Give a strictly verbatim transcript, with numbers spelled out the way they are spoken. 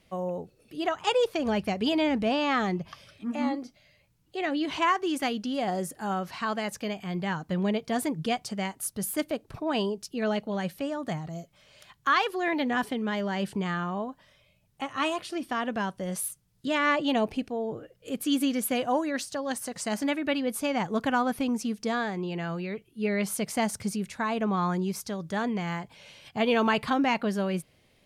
you know, anything like that, being in a band. Mm-hmm. And, you know, you have these ideas of how that's going to end up. And when it doesn't get to that specific point, you're like, well, I failed at it. I've learned enough in my life now. I actually thought about this. Yeah, you know, people, it's easy to say, oh, you're still a success. And everybody would say that. Look at all the things you've done. You know, you're you're a success because you've tried them all and you've still done that. And, you know, my comeback was always,